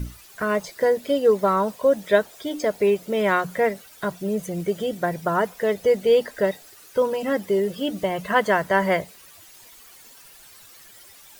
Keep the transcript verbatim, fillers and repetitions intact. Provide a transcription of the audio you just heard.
आजकल के युवाओं को ड्रग की चपेट में आकर अपनी जिंदगी बर्बाद करते देखकर तो मेरा दिल ही बैठा जाता है।